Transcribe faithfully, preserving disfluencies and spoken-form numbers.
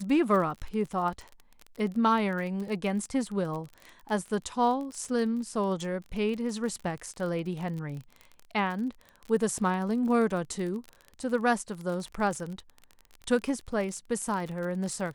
Beaver up, he thought, admiring against his will, as the tall, slim soldier paid his respects to Lady Henry, and, with a smiling word or two to the rest of those present, took his place beside her in the circle.